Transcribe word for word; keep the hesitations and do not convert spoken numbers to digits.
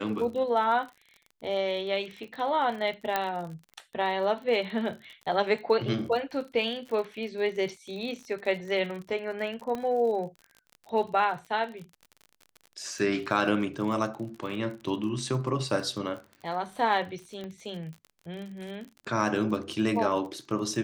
tudo lá, é, e aí fica lá, né, pra, pra ela ver. Ela vê qu- em Uhum. quanto tempo eu fiz o exercício, quer dizer, não tenho nem como roubar, sabe? Sei, caramba, então ela acompanha todo o seu processo, né? Ela sabe, sim, sim. Uhum. Caramba, que Bom, legal. Pra você